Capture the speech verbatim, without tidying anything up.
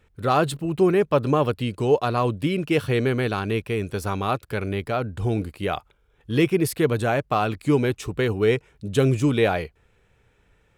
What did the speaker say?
راجپوتوں نے پدماوتی کو علاؤالدین کے خیمے میں لانے کے انتظامات کرنے کا ڈھونگ کیا لیکن اس کے بجائے پالکیوں میں چھپے ہوئے جنگجو لے آئے۔